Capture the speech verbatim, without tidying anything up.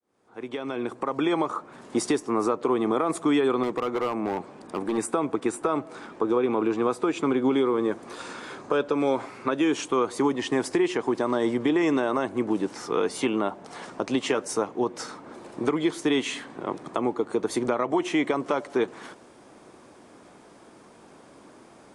региональных проблемах. Естественно, затронем иранскую ядерную программу, Афганистан, Пакистан, поговорим о ближневосточном регулировании. Поэтому надеюсь, что сегодняшняя встреча, хоть она и юбилейная, она не будет сильно отличаться от других встреч, потому как это всегда рабочие контакты.